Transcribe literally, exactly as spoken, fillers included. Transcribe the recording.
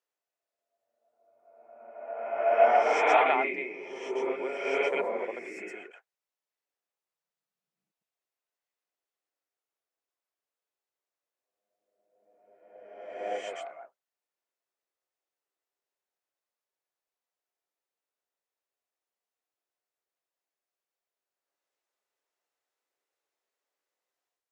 أنا عندي مشكلة في البرامج كتير. مش تمام.